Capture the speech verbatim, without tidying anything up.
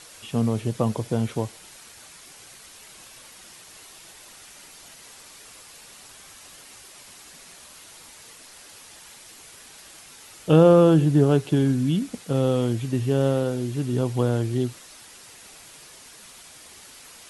Non, j'ai pas encore fait un choix. Euh, je dirais que oui. Euh, j'ai déjà, j'ai déjà voyagé